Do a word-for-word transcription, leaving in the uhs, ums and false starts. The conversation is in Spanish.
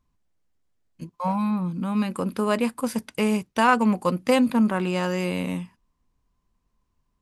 No, no, me contó varias cosas. Eh, estaba como contento en realidad de,